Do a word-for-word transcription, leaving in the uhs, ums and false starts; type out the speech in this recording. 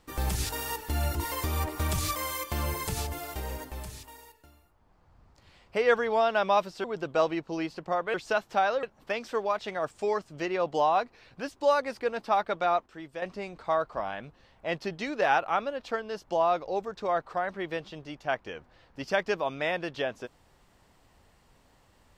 Hey everyone, I'm Officer with the Bellevue Police Department, Seth Tyler. Thanks for watching our fourth video blog. This blog is going to talk about preventing car crime. And to do that, I'm going to turn this blog over to our crime prevention detective, Detective Amanda Jensen.